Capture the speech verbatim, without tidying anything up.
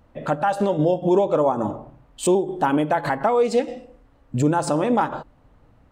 ખટાશનો મોહ પૂરો કરવાનો। શું ટામેટા ખાટા હોય છે? જૂના સમયમાં